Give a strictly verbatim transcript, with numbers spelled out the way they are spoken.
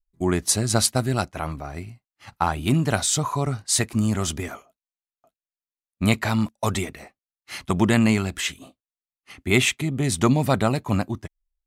Ulice zastavila tramvaj a Jindra Sochor se k ní rozběhl. Někam odjede. To bude nejlepší. Pěšky by z domova daleko neutekl.